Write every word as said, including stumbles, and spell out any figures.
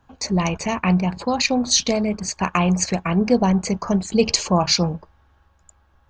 Projektleiter an der Forschungsstelle des Vereins für angewandte Konfliktforschung.